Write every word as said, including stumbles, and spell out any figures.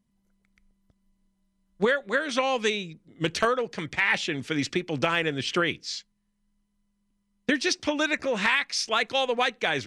Where, where's all the maternal compassion for these people dying in the streets? They're just political hacks like all the white guys